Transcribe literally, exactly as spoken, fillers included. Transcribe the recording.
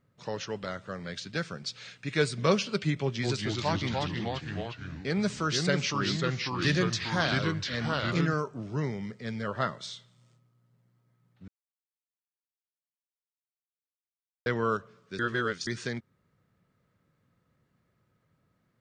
cultural background makes a difference. Because most of the people Jesus, well, Jesus was talking, was talking, talking, talking to in the first in century, the first century didn't, have didn't have an inner room in their house. They were the very, very thin